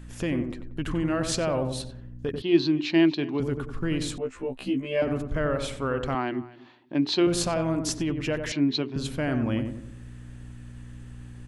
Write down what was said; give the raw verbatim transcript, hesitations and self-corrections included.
think, between ourselves, that he is enchanted with a caprice which will keep me out of Paris for a time, and so silence the objections of his family.